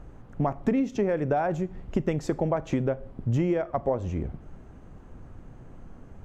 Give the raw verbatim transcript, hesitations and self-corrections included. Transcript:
Uma triste realidade que tem que ser combatida dia após dia.